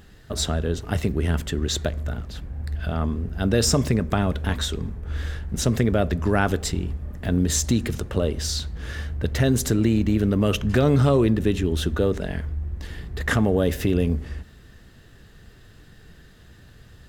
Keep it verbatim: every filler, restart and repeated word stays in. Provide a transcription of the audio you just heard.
Outsiders, I think we have to respect that. Um, and there's something about Aksum and something about the gravity and mystique of the place that tends to lead even the most gung-ho individuals who go there to come away feeling